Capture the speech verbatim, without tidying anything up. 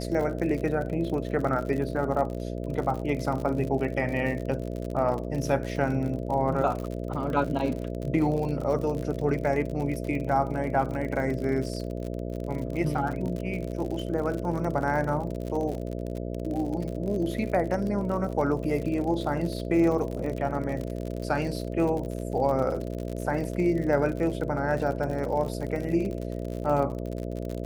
Next level पे लेके जाके ही सोच के बनाते हैं। जैसे अगर आप उनके बाकी एग्जांपल देखोगे, टेनेट, इंसेप्शन और हाँ डार्क नाइट, ड्यून, और तो जो थोड़ी पहले मूवीज थी, dark night, dark night rises, ये सारी उनकी जो उस लेवल पे उन्होंने बनाया ना, तो वो, वो उसी पैटर्न में उन्होंने फॉलो किया कि ये वो साइंस पे और क्या नाम है साइंस को साइंस की लेवल पे उसे बनाया जाता है। और सेकेंडली